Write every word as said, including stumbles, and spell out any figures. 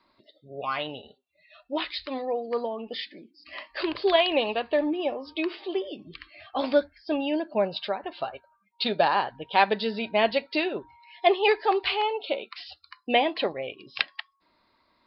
whiny. Watch them roll along the streets, complaining that their meals do flee. Oh, look, some unicorns try to fight. Too bad, the cabbages eat magic too. And here come pancakes, manta rays.